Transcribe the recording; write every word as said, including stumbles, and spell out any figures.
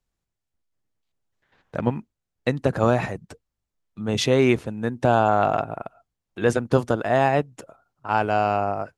تمام. انت كواحد مش شايف ان انت لازم تفضل قاعد على